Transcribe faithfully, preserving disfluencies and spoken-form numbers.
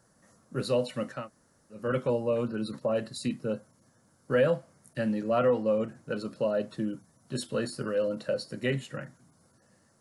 results from a the vertical load that is applied to seat the rail and the lateral load that is applied to displace the rail and test the gauge strength.